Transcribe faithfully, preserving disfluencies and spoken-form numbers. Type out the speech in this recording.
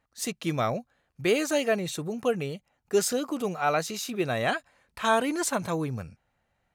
सिक्किमाव बे जायगानि सुबुंफोरनि गोसो गुदुं आलासि सिबिनाया थारैनो सानथावैमोन!